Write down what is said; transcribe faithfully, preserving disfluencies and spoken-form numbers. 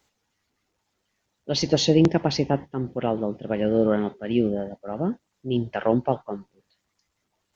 La situació d'incapacitat temporal del treballador durant el període de prova ni interromp el còmput.